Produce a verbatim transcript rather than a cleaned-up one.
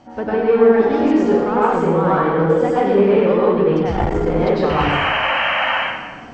but they were accused of crossing the line on the second day of opening test in Edgewise.